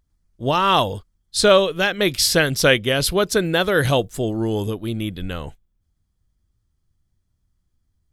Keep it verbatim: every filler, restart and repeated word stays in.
Wow. So that makes sense, I guess. What's another helpful rule that we need to know?